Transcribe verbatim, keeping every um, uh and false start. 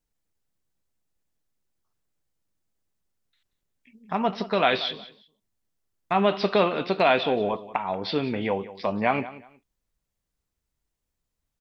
那么这个来说，那么这个这个来说，我倒是没有怎样